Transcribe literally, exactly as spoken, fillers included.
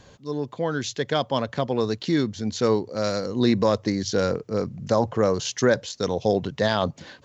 little corners stick up on a couple of the cubes. And so uh, Lee bought these uh, uh, Velcro strips that'll hold it down.